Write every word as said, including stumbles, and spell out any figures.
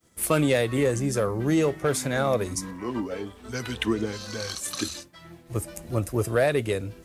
Funny ideas. These are real personalities. Oh, I love it when I'm nasty. With, with, with Ratigan,